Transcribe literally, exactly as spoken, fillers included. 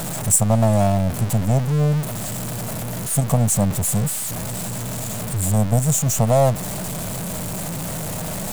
La semana התאגדו פיל קולינס להמתופף, ובאיזשהו שלב